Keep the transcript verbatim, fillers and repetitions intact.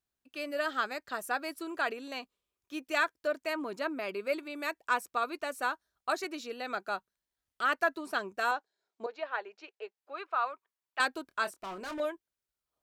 केंद्र हांवें खासा वेंचून काडिल्लें, कित्याक तर तें म्हज्या मेडीवेल विम्यांत आस्पावीत आसा अशें दिशिल्लें म्हाका. आतां तूं सांगता म्हजी हालींची एक्कूय फावट तातूंत आस्पावना म्हूण?